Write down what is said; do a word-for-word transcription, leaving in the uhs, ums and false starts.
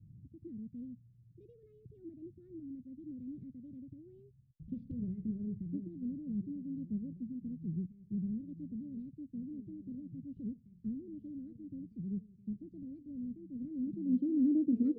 نور کریم د دې ولایت یو مدني فعال محمد وزیر نوراني آزادۍ راډیو ته وویل کښتو زراعت مواد مخدر د نورو ولایتونو غوندې په غور سره هم کرل کېږي له برمرغه چې په دې ولایت کې سلګونه ټنه تریاک راټول شوي او نور نشهیي مواد هم تولید شوي دي تر څو چې دولت یو منظم پروګرام له مخې د نشهیي موادو پر خلاف